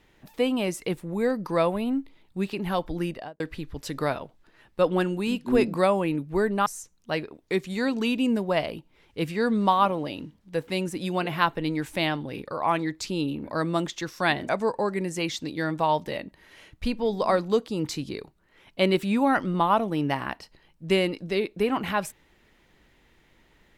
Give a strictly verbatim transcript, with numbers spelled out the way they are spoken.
Thing is, if we're growing, we can help lead other people to grow. But when we quit mm-hmm. growing, we're not, like, if you're leading the way, if you're modeling the things that you want to happen in your family or on your team or amongst your friends, whatever organization that you're involved in, people are looking to you. And if you aren't modeling that, then they, they don't have